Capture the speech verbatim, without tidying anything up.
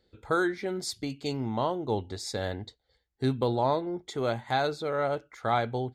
the Persian-speaking Mongol descent who belonged to a Hazara tribal